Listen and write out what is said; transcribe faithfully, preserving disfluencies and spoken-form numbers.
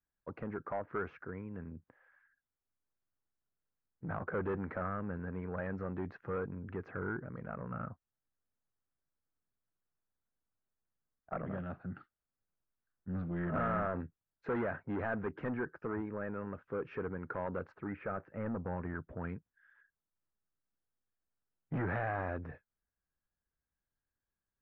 well, Kendrick called for a screen and Malco didn't come, and then he lands on dude's foot and gets hurt. I mean, I don't know. I don't I know. Nothing. It was weird. Um, so, yeah, you had the Kendrick three landed on the foot, should have been called. That's three shots and the ball to your point. You had